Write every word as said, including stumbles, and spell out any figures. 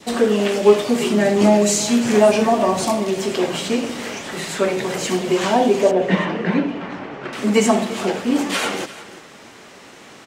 Que l'on retrouve finalement aussi plus largement dans l'ensemble des métiers qualifiés, que ce soit les professions libérales, les cadres de la fonction publique ou des entreprises.